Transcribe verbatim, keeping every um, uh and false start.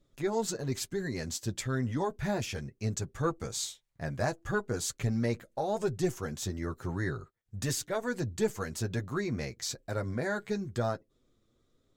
skills and experience to turn your passion into purpose. And that purpose can make all the difference in your career. Discover the difference a degree makes at American dot